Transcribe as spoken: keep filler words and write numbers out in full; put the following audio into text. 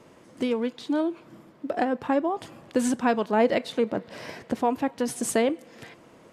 the original uh, PyBoard. This is a PyBoard Lite, actually, but the form factor is the same.